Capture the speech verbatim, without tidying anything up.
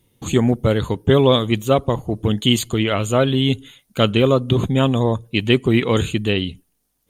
Дух йому перехопило від запаху понтійської азалії, кадила духмяного і дикої орхідеї.